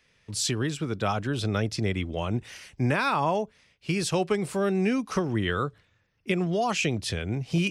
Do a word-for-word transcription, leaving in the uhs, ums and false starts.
Series with the Dodgers in nineteen eighty-one. Now he's hoping for a new career in Washington. He